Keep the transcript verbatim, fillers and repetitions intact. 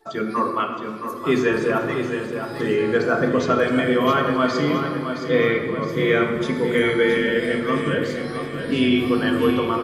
normal, normal. Y desde hace, desde hace, desde hace cosa de medio año o así, eh, conocí a un chico que vive en Londres y con él voy tomando